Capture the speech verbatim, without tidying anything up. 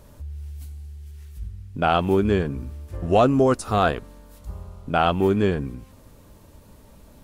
나무는 one more time. 나무는